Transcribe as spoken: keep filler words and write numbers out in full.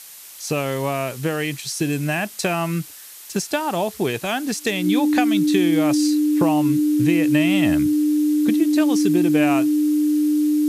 So uh, very interested in that. Um, to start off with, I understand you're coming to us from Vietnam. Could you tell us a bit about